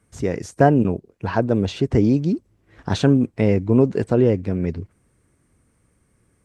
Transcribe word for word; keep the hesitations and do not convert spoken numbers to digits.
يا استنوا لحد ما الشتاء يجي عشان آه، جنود ايطاليا يتجمدوا.